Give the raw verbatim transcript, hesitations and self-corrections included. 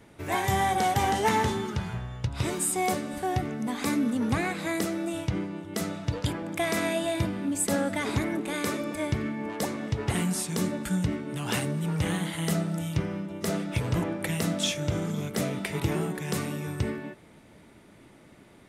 한 스푼 너 한 입 나 한 입 입가엔 미소가 한가득 한 스푼 너 한 입 나 한 입 행복한 추억을 그려가요.